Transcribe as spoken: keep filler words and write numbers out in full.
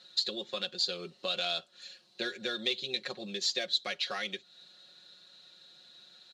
Still a fun episode, but uh, they're they're making a couple missteps by trying to